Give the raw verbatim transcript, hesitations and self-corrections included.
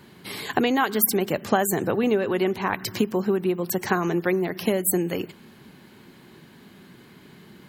I mean, not just to make it pleasant, but we knew it would impact people who would be able to come and bring their kids, and they